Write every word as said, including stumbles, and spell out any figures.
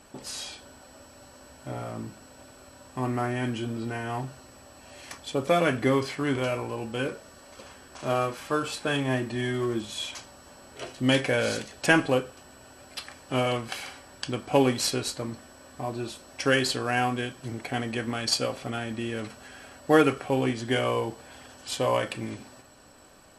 um, on my engines now. So I thought I'd go through that a little bit. Uh, first thing I do is make a template of the pulley system. I'll just trace around it and kind of give myself an idea of where the pulleys go, so I can